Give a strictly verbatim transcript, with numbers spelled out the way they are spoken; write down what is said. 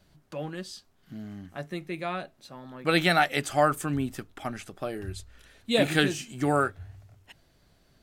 bonus. Mm. I think they got. So I'm like, but again, I, it's hard for me to punish the players. Yeah, because, because you're